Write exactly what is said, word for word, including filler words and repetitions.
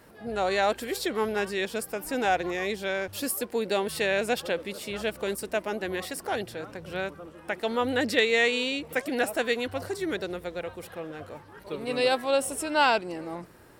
No ja oczywiście mam nadzieję, że stacjonarnie i że wszyscy pójdą się zaszczepić i że w końcu ta pandemia się skończy. Także taką mam nadzieję i takim nastawieniem podchodzimy do nowego roku szkolnego. Nie no, ja wolę stacjonarnie, no.